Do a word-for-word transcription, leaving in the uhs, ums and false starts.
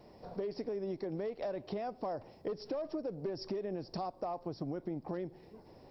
basically that you can make at a campfire. It starts with a biscuit and it's topped off with some whipping cream.